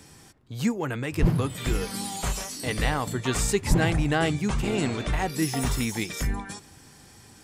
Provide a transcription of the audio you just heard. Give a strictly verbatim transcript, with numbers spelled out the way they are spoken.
You want to make it look good. And now for just six ninety-nine you can with AddVision T V.